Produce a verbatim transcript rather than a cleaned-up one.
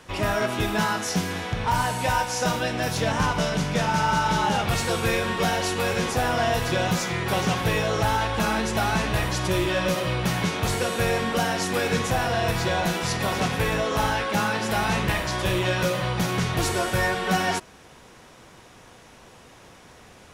Care if you're not, I've got something that you haven't got. I must have been blessed with intelligence, cause I feel like Einstein next to you. Must have been blessed with intelligence, cause I feel like Einstein next to you. Must have been blessed